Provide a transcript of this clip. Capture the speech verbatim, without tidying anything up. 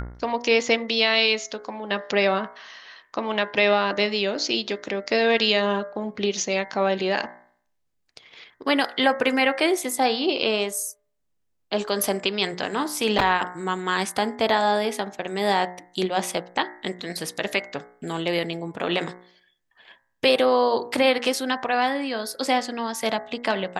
como que se envía esto como una prueba, como una prueba de Dios y yo creo que debería cumplirse a cabalidad. Bueno, lo primero que dices ahí es el consentimiento, ¿no? Si la mamá está enterada de esa enfermedad y lo acepta, entonces perfecto, no le veo ningún problema. Pero creer que es una prueba de Dios, o sea, eso no va a ser aplicable